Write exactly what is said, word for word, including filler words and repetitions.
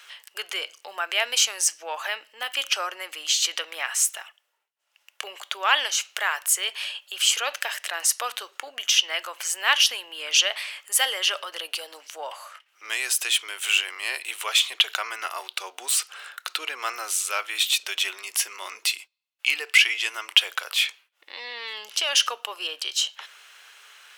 gdy umawiamy się z Włochem na wieczorne wyjście do miasta. Punktualność w pracy i w środkach transportu publicznego w znacznej mierze zależy od regionu Włoch. My jesteśmy w Rzymie i właśnie czekamy na autobus, który ma nas zawieźć do dzielnicy Monti. Ile przyjdzie nam czekać? Hmm, ciężko powiedzieć.